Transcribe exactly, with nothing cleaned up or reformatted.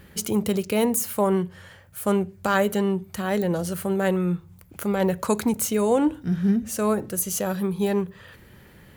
Die Intelligenz von, von beiden Teilen, also von, meinem, von meiner Kognition, mhm. so, das ist ja auch im Hirn